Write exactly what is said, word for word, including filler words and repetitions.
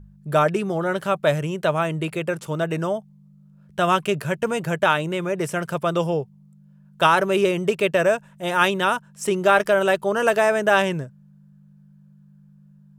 गाॾी मोड़ण खां पहिरीं तव्हां इंडिकेटरु छो न ॾिनो? तव्हां खे घटि में घटि आईने में ॾिसणु खपंदो हो। कार में इहे इंडिकेटर ऐं आईना सींगार करण लाइ कोन लॻाया वेंदा आहिनि।